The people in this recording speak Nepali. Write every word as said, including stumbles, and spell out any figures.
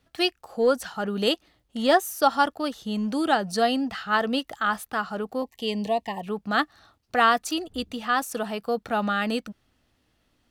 तात्त्विक खोजहरूले यस सहरको हिन्दु र जैन धार्मिक आस्थाहरूको केन्द्रका रूपमा प्राचीन इतिहास रहेको प्रमाणित